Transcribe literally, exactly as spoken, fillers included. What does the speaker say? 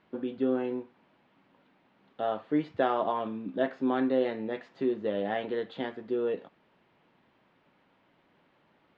We'll be doing uh, freestyle on next Monday and next Tuesday. I didn't get a chance to do it